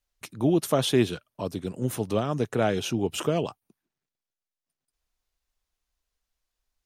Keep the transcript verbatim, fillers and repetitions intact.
goed foar sizze oft ik in ûnfoldwaande krije soe op skoalle.